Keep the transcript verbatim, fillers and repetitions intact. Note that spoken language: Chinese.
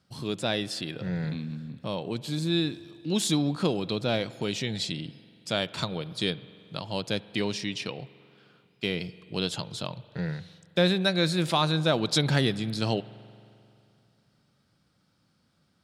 合在一起了。嗯，呃，我就是无时无刻我都在回讯息，在看文件，然后再丢需求给我的厂商。嗯，但是那个是发生在我睁开眼睛之后。